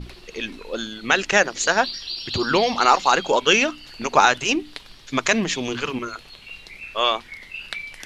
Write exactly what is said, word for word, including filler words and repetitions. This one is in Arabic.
الملكه نفسها بتقول لهم انا ارفع عليكم قضيه انكم قاعدين في مكان مش من غير ما اه